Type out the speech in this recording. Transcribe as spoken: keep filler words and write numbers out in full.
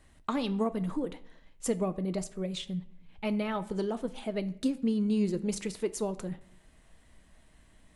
"I am Robin Hood," said Robin in desperation. "And now, for the love of heaven, give me news of Mistress Fitzwalter."